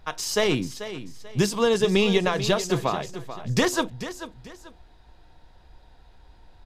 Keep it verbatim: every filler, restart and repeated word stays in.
not saved. Discipline doesn't mean you're not justified. Discipline.